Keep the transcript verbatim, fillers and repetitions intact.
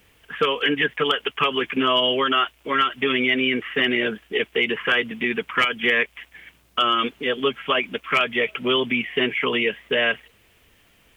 So, and just to let the public know, we're not we're not doing any incentives if they decide to do the project. Um, it looks like the project will be centrally assessed.